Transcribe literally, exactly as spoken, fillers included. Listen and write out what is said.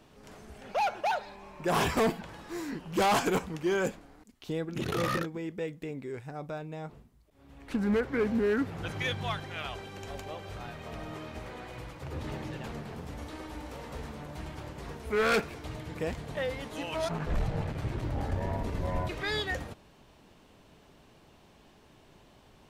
Got him. Got him. Good. Can't really throw in the way back then, girl. How about now? Cause it not right now. Let's get Mark now. Oh, well, I'm, uh, okay. Hey, it's your oh, you beat it!